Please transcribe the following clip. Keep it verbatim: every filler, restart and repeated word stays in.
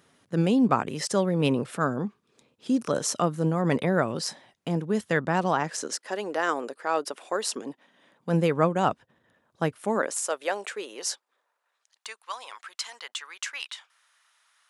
the main body still remaining firm, heedless of the Norman arrows, and with their battle axes cutting down the crowds of horsemen when they rode up, like forests of young trees, Duke William pretended to retreat.